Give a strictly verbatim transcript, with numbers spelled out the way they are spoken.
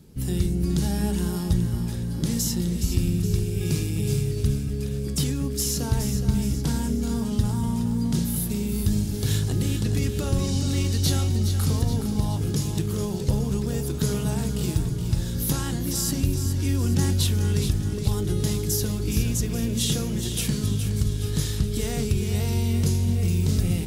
Thing that I'm missing here, with you beside me, I no longer feel. I need to be bold, need to jump in the cold water, need to grow older with a girl like you. Finally see you are naturally the one to make it so easy when you show me the truth. Yeah, yeah.